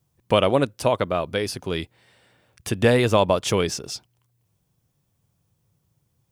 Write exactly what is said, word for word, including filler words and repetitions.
But I wanted to talk about basically today is all about choices.